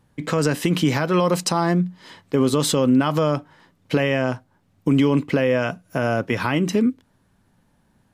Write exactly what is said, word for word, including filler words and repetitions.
because I think he had a lot of time. There was also another player, Union player, uh, behind him.